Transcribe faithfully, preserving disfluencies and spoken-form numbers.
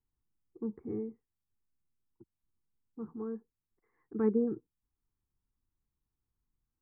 Okay, mach mal. Bei dem